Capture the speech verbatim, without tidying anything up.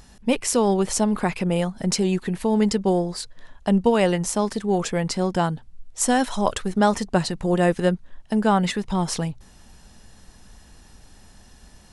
Mix all with some cracker meal until you can form into balls, and boil in salted water until done. Serve hot with melted butter poured over them and garnish with parsley.